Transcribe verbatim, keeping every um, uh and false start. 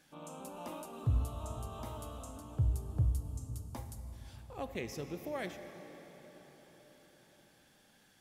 Okay, so before I...